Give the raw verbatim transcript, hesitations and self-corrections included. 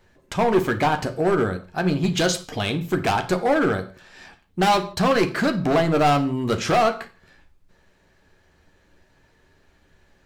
Tony forgot to order it. I mean, he just plain forgot to order it. Now, Tony could blame it on the truck.